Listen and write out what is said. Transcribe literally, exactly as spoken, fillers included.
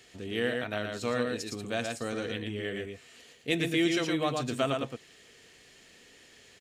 the year, and our desire is to invest further in the area. In the future, we want to develop